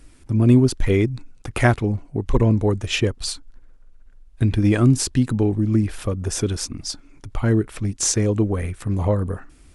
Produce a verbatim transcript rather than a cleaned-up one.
The money was paid, the cattle were put on board the ships, and to the unspeakable relief of the citizens, the pirate fleet sailed away from the harbor.